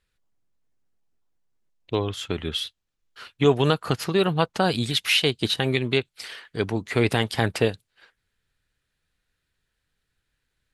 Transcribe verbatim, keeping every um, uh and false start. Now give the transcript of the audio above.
Doğru söylüyorsun. Yo, buna katılıyorum. Hatta ilginç bir şey. Geçen gün bir e, bu köyden kente